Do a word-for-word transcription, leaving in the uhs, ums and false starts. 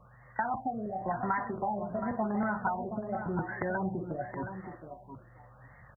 Cada cèl·lula plasmàtica és bàsicament una fàbrica de producció d'anticorpos.